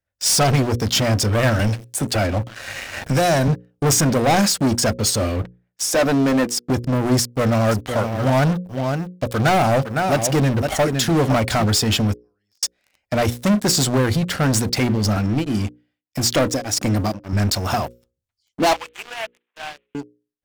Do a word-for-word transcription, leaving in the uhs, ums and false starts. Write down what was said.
Sunny with the Chance of Aaron, it's the title. Then listen to last week's episode, Seven Minutes with Maurice Bernard, part one. one. But for now, for now let's get into let's part get into two of my conversation with Maurice. And I think this is where he turns the tables on me and starts asking about my mental health. Now, when you had uh,